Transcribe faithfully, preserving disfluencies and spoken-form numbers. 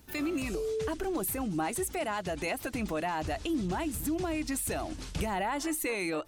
Feminino. A promoção mais esperada desta temporada em mais uma edição. Garage Sale